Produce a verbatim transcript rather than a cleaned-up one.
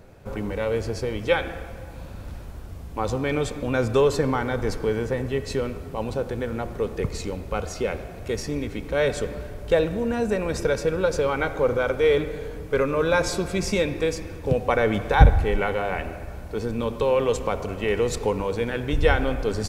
Por primera vez es sevillana. Más o menos unas dos semanas después de esa inyección vamos a tener una protección parcial. ¿Qué significa eso? Que algunas de nuestras células se van a acordar de él, pero no las suficientes como para evitar que él haga daño. Entonces no todos los patrulleros conocen al villano, entonces